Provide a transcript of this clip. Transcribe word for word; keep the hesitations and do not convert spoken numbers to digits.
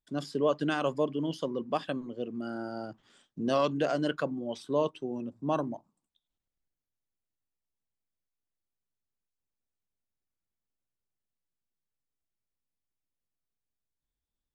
في نفس الوقت نعرف برضو نوصل للبحر من غير ما نقعد بقى نركب مواصلات ونتمرمط.